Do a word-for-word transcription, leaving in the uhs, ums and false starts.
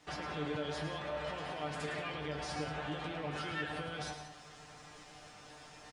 Technically, there was what qualifies to come against Libya on June the first.